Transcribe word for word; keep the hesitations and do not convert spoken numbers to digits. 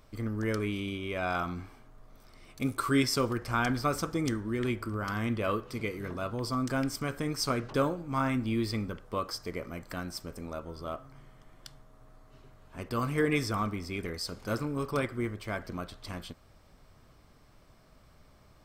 you can really um, increase over time. It's not something you really grind out to get your levels on gunsmithing, so I don't mind using the books to get my gunsmithing levels up. I don't hear any zombies either, so it doesn't look like we've attracted much attention.